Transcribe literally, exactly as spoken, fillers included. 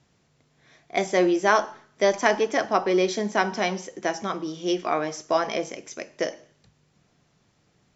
As a result, the targeted population sometimes does not behave or respond as expected.